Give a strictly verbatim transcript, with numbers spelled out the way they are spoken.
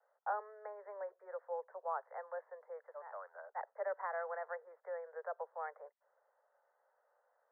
amazingly beautiful to watch and listen to. Just Don't that, tell him that. that pitter-patter whenever he's doing the double Florentine.